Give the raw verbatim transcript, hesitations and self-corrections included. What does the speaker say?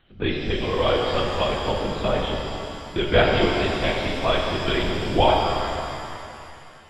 These people are owed some kind of compensation. The value of their taxi place would be one.